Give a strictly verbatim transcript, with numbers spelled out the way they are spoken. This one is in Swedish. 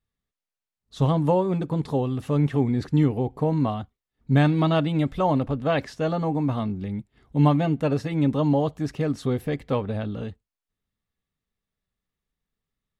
Så han var under kontroll för en kronisk njuråkomma, men man hade inga planer på att verkställa någon behandling och man väntade sig ingen dramatisk hälsoeffekt av det heller.